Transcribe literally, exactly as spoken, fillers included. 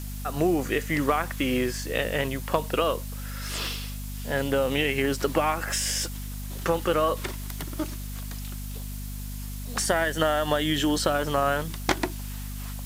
move if you rock these and you pump it up. And um, yeah, here's the box. Pump it up. Size nine, my usual size nine.